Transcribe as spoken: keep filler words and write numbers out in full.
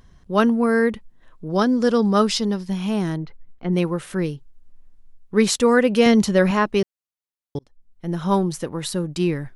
One word, one little motion of the hand, and they were free, restored again to their happy lives and the homes that were so dear.